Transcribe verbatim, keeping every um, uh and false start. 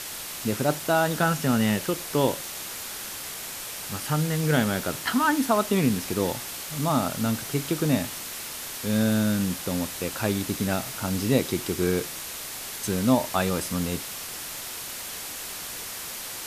で、フラッターに関してはね、ちょっと、まあ、さんねんぐらい前からたまに触ってみるんですけど、まあなんか結局ね、うーんと思って懐疑的な感じで結局普通の iOS のネ